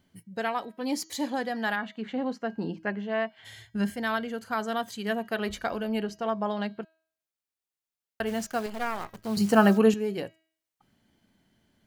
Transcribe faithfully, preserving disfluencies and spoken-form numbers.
brala úplně s přehledem narážky všech ostatních, takže ve finále, když odcházela třída, tak Karlička ode mě dostala balonek, protože tady dneska vyhrála. O tom zítra nebudeš vědět.